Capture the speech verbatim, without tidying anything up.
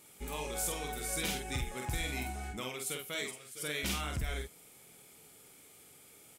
Hold the souls of sympathy, but then he noticed her face. Same eyes got it.